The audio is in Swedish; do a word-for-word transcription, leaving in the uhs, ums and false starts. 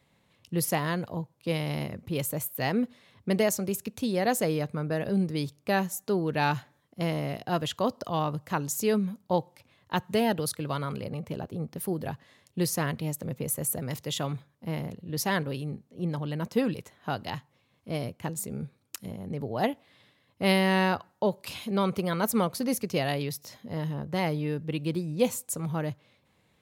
Luzern och eh, P S S M. Men det som diskuteras är att man bör undvika stora eh, överskott av kalcium och att det då skulle vara en anledning till att inte fodra Luzern till hästar med P S S M eftersom eh, Luzern då in, innehåller naturligt höga eh, kalciumnivåer. Eh, och någonting annat som man också diskuterar just eh, det är ju bryggerijäst som har